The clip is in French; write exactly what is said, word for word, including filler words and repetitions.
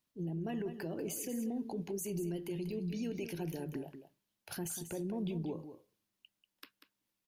La maloca est seulement composée de matériaux biodégradables, principalement du bois.